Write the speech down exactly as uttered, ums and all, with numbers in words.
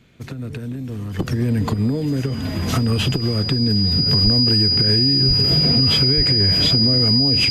Están atendiendo a los que vienen con números, a nosotros los atienden por nombre y apellido, no se ve que se mueva mucho.